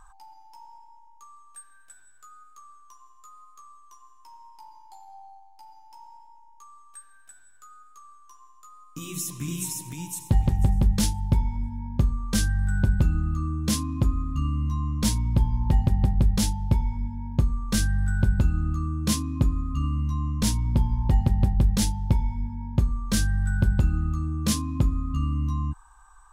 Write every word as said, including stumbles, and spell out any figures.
Eves Beats Beats